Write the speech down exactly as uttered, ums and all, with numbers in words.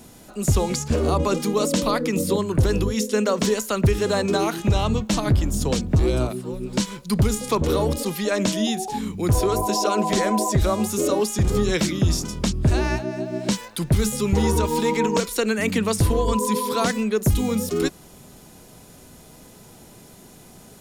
Songs, aber du hast Parkinson. Und wenn du Isländer wärst, dann wäre dein Nachname Parkinson. Yeah. Du bist verbraucht, so wie ein Lied, und hörst dich an, wie M C Ramses aussieht, wie er riecht. Du bist so mieser Pflege, du rappst deinen Enkeln was vor und sie fragen, dass du ins Bett